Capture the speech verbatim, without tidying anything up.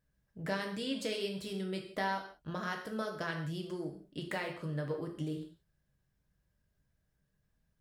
ꯒꯥꯟꯙꯤ ꯖꯌꯟꯇꯤ ꯅꯨꯃꯤꯠꯇ ꯃꯍꯥꯠꯃ ꯒꯥꯟꯙꯤꯕꯨ ꯏꯀꯥꯏ ꯈꯨꯝꯅꯕ ꯎꯠꯂꯤ꯫